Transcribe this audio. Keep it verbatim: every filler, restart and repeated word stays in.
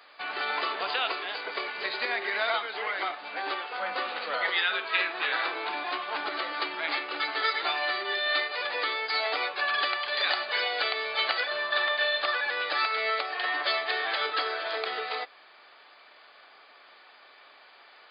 Watch out, man. Hey, Stan, get out of his way. I'll give you another chance here.